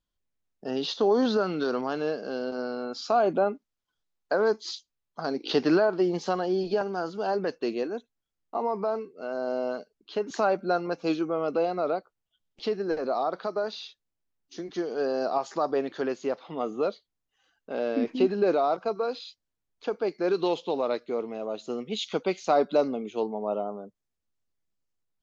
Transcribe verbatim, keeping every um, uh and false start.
E, işte o yüzden diyorum hani e, sahiden evet, hani kediler de insana iyi gelmez mi? Elbette gelir. Ama ben e, kedi sahiplenme tecrübeme dayanarak kedileri arkadaş, çünkü e, asla beni kölesi yapamazlar. E, kedileri arkadaş, köpekleri dost olarak görmeye başladım. Hiç köpek sahiplenmemiş olmama rağmen.